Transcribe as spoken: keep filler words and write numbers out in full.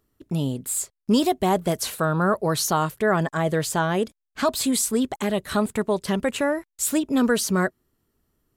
needs. Need a bed that's firmer or softer on either side? Helps you sleep at a comfortable temperature? Sleep Number Smart